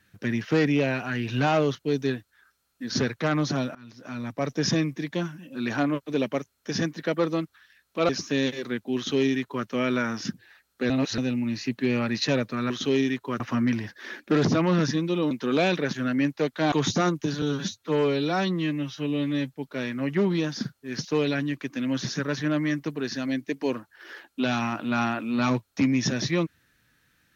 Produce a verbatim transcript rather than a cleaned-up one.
periferia, aislados pues de cercanos a, a la parte céntrica, lejanos de la parte céntrica, perdón, para este recurso hídrico a todas las personas del municipio de Barichara, a todo el recurso hídrico a las familias. Pero estamos haciéndolo controlar, el racionamiento acá constante, eso es todo el año, no solo en época de no lluvias, es todo el año que tenemos ese racionamiento precisamente por la, la, la optimización